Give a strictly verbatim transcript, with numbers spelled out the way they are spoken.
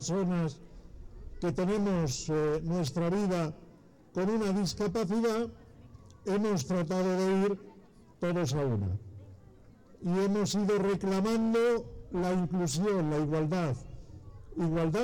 personas que tenemos eh, nuestra vida con una discapacidad, hemos tratado de ir todos a una. Y hemos ido reclamando la inclusión, la igualdad. Igualdad